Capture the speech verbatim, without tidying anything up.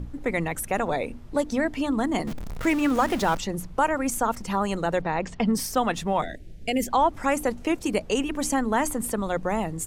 For your next getaway, like European linen, premium luggage options, buttery soft Italian leather bags, and so much more. And is all priced at fifty to eighty percent less than similar brands.